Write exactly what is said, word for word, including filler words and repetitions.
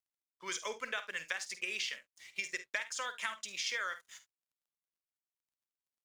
who has opened up an investigation. He's the Bexar County Sheriff